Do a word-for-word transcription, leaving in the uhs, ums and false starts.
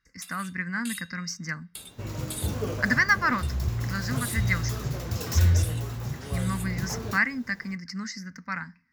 И встал с бревна, на котором сидел. «А давай наоборот», — предложил в ответ девушка. «В смысле?» Немного удивился парень, так и не дотянувшись до топора.